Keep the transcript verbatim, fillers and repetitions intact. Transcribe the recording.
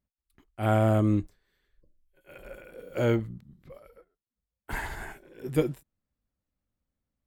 um, uh, uh, the